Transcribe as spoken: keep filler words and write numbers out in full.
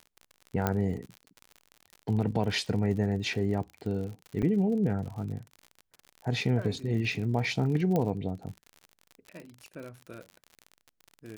Yani bunları barıştırmayı denedi, şey yaptı. Ne bileyim oğlum yani hani. Her şeyin ötesinde Yani ilişkinin başlangıcı bu adam zaten. yani iki tarafta e,